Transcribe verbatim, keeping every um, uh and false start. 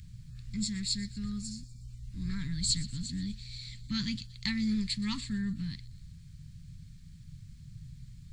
instead of circles. Well, not really circles, really. But, like, everything looks rougher, but